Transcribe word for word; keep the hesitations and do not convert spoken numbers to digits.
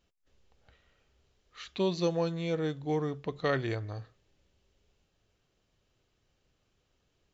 что за манеры горы по колено